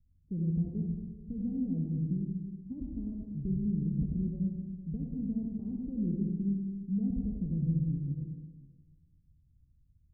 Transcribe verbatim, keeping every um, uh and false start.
کے مطابق فضائی آلودگی ہر سال دہلی میں تقریباً دس ہزار پانچ سو لوگوں کی موت کا سبب بنتی ہے۔